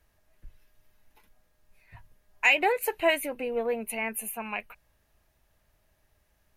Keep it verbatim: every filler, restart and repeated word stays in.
I don't suppose you'll be willing to answer some of my questions?